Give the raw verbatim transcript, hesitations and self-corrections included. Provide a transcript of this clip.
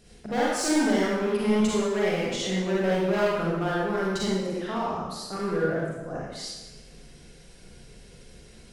But some men came to a ranch and were made welcome by one Timothy Hobbs, owner of the place.